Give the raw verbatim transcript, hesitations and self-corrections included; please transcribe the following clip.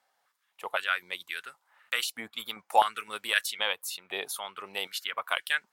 Çok acayibime gidiyordu. beş büyük ligin puan durumunu bir açayım. Evet, şimdi son durum neymiş diye bakarken